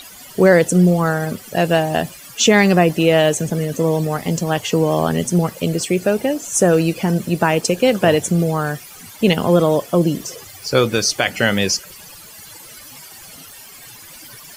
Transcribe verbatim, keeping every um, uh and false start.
where it's more of a sharing of ideas and something that's a little more intellectual and it's more industry focused. So you can, you buy a ticket, cool. but it's more, you know, a little elite. So the spectrum is